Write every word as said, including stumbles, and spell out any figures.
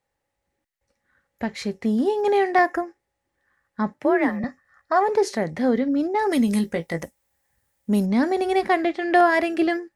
പക്ഷെ തീ എങ്ങനെ ഉണ്ടാക്കും? അപ്പോഴാണ് അവന്റെ ശ്രദ്ധ ഒരു മിന്നാമിനുങ്ങിൽ പെട്ടത്. മിന്നാമിനുങ്ങിനെ കണ്ടിട്ടുണ്ടോ ആരെങ്കിലും?